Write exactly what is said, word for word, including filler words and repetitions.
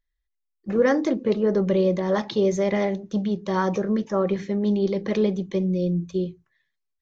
Durante il periodo Breda la chiesa era adibita a dormitorio femminile per le dipendenti.